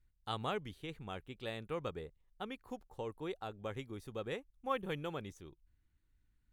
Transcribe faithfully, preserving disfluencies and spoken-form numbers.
আমাৰ বিশেষ মাৰ্quee ক্লায়েণ্টৰ বাবে আমি খুব খৰকৈ আগবাঢ়ি গৈছো বাবে মই ধন্য মানিছোঁ।